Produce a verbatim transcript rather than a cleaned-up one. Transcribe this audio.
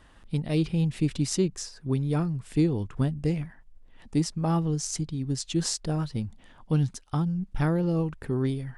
In eighteen fifty-six, when young Field went there, this marvelous city was just starting on its unparalleled career.